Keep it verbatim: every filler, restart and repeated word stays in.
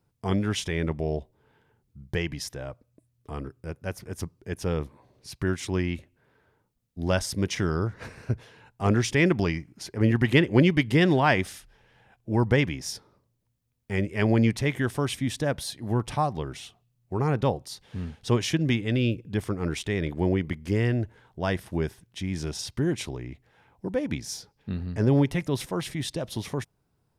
understandable baby step. Under that, that's it's a it's a spiritually less mature, understandably. I mean, you're beginning when you begin life, we're babies, and and when you take your first few steps, we're toddlers. We're not adults, hmm. so it shouldn't be any different understanding. When we begin life with Jesus spiritually, we're babies, mm-hmm. and then when we take those first few steps, those first